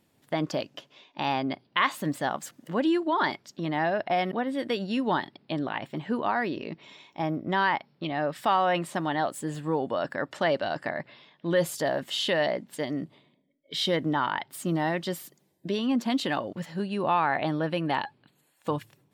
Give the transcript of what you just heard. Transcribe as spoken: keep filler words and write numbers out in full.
authentic and ask themselves, what do you want, you know, and what is it that you want in life, and who are you, and not, you know, following someone else's rule book or playbook or list of shoulds and should nots, you know, just being intentional with who you are and living that fulfilled